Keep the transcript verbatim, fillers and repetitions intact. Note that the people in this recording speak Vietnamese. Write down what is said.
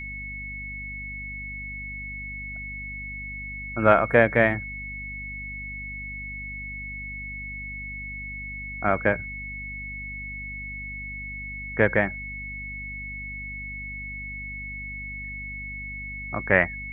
Rồi, ok ok. À, ok ok ok ok.